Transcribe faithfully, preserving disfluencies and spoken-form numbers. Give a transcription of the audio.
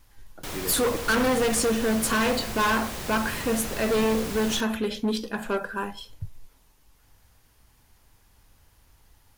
Zu angelsächsischer Zeit war Buckfasteddy wirtschaftlich nicht erfolgreich.